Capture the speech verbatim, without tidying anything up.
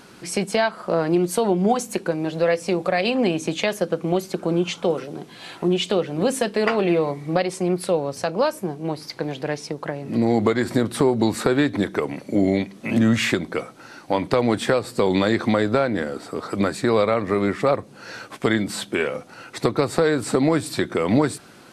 В сетях Немцова мостиком между Россией и Украиной, и сейчас этот мостик уничтожен. уничтожен. Вы с этой ролью Бориса Немцова согласны, мостика между Россией и Украиной? Ну, Борис Немцов был советником у Ющенко. Он там участвовал на их Майдане, носил оранжевый шарф, в принципе. Что касается мостика, мост...